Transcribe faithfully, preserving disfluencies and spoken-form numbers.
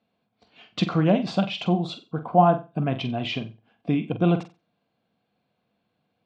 To create such tools required imagination, the ability